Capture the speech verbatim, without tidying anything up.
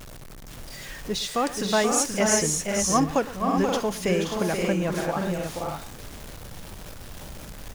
Le Schwarz-Weiß Essen remporte le trophée pour la première fois.